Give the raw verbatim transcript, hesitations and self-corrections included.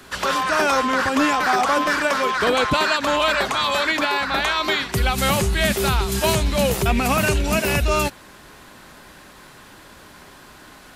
Donde están las mujeres más bonitas de Miami y la mejor fiesta, Bongo. Las mejores mujeres de todo.